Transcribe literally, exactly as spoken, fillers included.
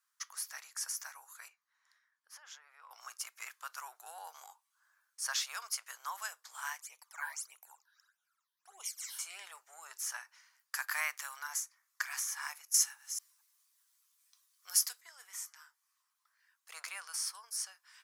старик со старухой. Заживем мы теперь по-другому. Сошьем тебе новое платье к празднику. Пусть все любуются, какая ты у нас красавица. Наступила весна. Пригрело солнце,